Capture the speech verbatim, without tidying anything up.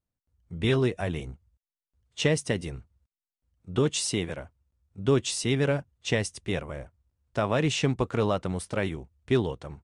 Белый олень. Часть один. Дочь севера. Дочь севера, часть первая. Товарищам по крылатому строю, пилотам.